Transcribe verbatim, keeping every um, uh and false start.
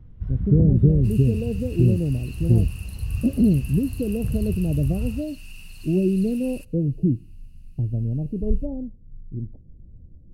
מי שלא זה הוא לא נורמל. כלומר, מי שלא חלק מהדבר הזה, הוא איננו ערכי. אז אני אמרתי באולפן,